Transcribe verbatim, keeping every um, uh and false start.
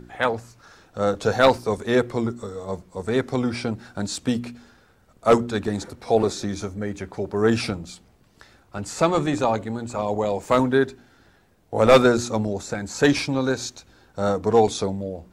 health, uh, to health of air, of, of air pollution and speak out against the policies of major corporations. And some of these arguments are well-founded, while others are more sensationalist, uh, but also more